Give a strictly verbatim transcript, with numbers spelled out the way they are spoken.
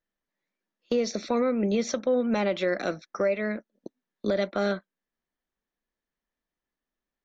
He is the former municipal manager of Greater Letaba.